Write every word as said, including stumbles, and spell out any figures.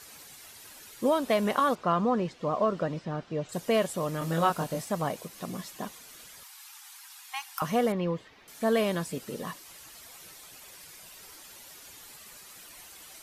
Luonteemme alkaa monistua organisaatiossa persoonamme lakatessa vaikuttamasta. Pekka Helenius ja Leena Sipilä.